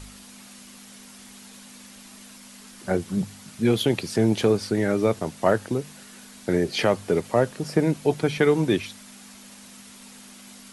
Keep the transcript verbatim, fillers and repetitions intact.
Yani diyorsun ki senin çalıştığın yer zaten farklı. Hani şartları farklı. Senin o taşeronu değiştir.